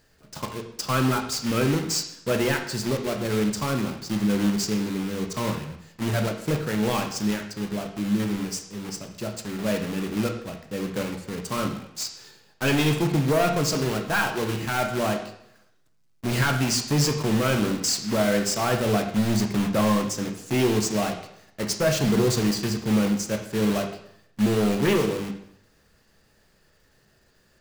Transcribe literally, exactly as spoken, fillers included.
t- time-lapse moments where the actors looked like they were in time-lapse, even though we were seeing them in real time. And you had like flickering lights, and the actor would like be moving this in this like juddery way that made it look like they were going through a time-lapse. And I mean, if we could work on something like that, where we have like we have these physical moments where it's either like music and dance, and it feels like expression, but also these physical moments that feel like more real. And